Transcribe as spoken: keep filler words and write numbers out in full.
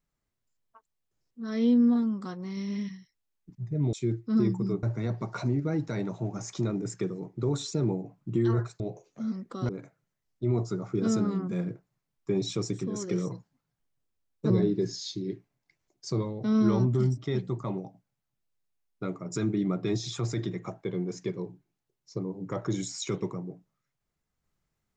ライン漫画ね。でも、集っうんうていうこと、ん。なんかやっぱ紙媒体の方が好きなんですけど、どうしても留学となんか、荷物が増うやせないんん。で、電子書籍でそうです。すけど、うん。がいいですし、そのうん。論文系確かに。とかも、なんか全部今電子書籍で買ってるんですけど、その学術書とかも。